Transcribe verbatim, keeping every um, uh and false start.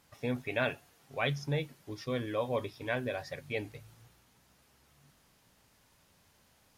En la actualización final, Whitesnake usó el logo original de la serpiente.